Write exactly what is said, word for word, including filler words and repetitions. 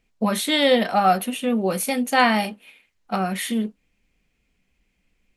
我是呃，就是我现在呃是